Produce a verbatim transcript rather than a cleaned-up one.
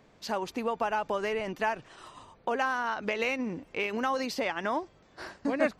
exhaustivo para poder entrar. Hola, Belén, eh, una odisea, ¿no? Bueno, es,